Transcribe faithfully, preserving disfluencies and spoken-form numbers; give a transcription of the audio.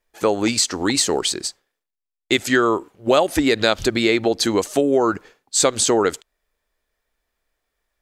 the least resources. If you're wealthy enough to be able to afford some sort of